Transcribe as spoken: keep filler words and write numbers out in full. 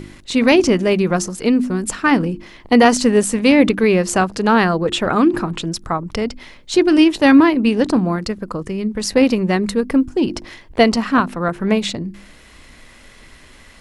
She rated Lady Russell's influence highly, and as to the severe degree of self-denial which her own conscience prompted, she believed there might be little more difficulty in persuading them to a complete than to half a reformation.